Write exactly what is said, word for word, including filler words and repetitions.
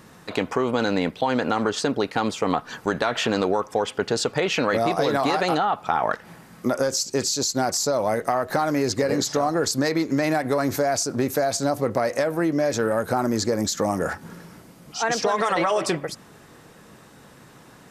Improvement in the employment numbers simply comes from a reduction in the workforce participation rate. Well, People are know, giving I, I, up, Howard. No, that's it's just not so. Our, our economy is getting it stronger. It's maybe may not going fast, be fast enough, but by every measure, our economy is getting stronger. Stronger on a relative.